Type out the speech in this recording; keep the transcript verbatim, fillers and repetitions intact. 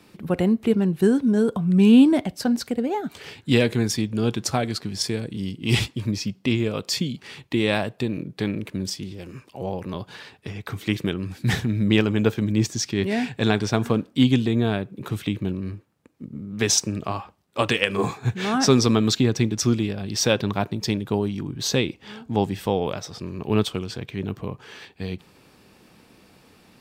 Hvordan bliver man ved med at mene, at sådan skal det være? Ja, kan man sige, noget af det tragiske, vi ser i, i, i kan man sige, det her årti, det er, at den, den kan man sige, overordnede øh, konflikt mellem mere eller mindre feministiske yeah. anlagte samfund, ikke længere er en konflikt mellem Vesten og og det andet. Nej. Sådan som man måske har tænkt det tidligere, især den retning tingene går i U S A, hvor vi får altså sådan undertrykkelse af kvinder på øh,